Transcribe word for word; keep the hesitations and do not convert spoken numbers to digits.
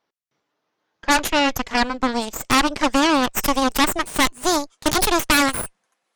Contrary to common beliefs, adding covariance to the adjustment set Z can introduce bias.